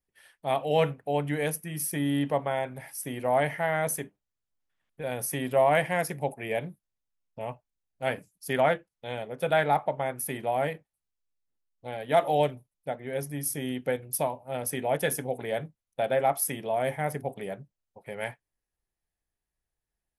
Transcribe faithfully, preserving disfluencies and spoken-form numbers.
อ่าโอนโอน ยู เอส ดี ซี ประมาณสี่ร้อยห้าสิบเอ่อสี่ร้อยห้าสิบหกเหรียญเนาะได้สี่ร้อยอ่าแล้วจะได้รับประมาณสี่ร้อยอ่ายอดโอนจาก ยู เอส ดี ซี เป็นสองเอ่อสี่ร้อยเจ็ดสิบหกเหรียญแต่ได้รับสี่ร้อยห้าสิบหกเหรียญโอเคไหม